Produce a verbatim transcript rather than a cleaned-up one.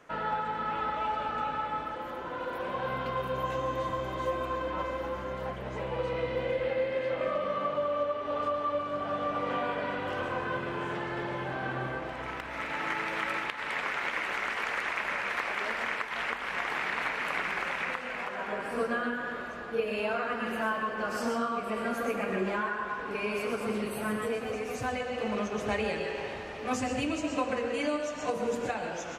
Que ha organizado no solo que es nuestra capellán, que es José Luis Sánchez, sale como nos gustaría. Nos sentimos incomprendidos o frustrados.